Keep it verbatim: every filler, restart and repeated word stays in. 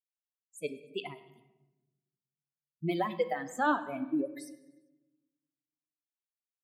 selitti äiti. Me lähdetään saareen yöksi.